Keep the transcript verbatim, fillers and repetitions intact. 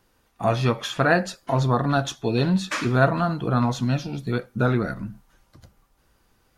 Als llocs freds, els bernats pudents hivernen durant els mesos de l'hivern.